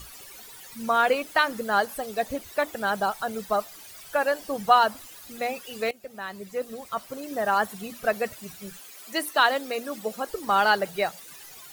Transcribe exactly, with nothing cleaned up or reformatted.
ਮਾੜੇ ਢੰਗ ਨਾਲ ਸੰਗਠਿਤ ਘਟਨਾ ਦਾ ਅਨੁਭਵ ਕਰਨ ਤੋਂ ਬਾਅਦ ਮੈਂ ਇਵੈਂਟ ਮੈਨੇਜਰ ਨੂੰ ਆਪਣੀ ਨਾਰਾਜ਼ਗੀ ਪ੍ਰਗਟ ਕੀਤੀ, ਜਿਸ ਕਾਰਨ ਮੈਨੂੰ ਬਹੁਤ ਮਾੜਾ ਲੱਗਿਆ।